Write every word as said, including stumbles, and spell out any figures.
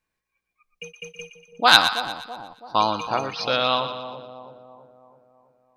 Wow. Fallen power cell.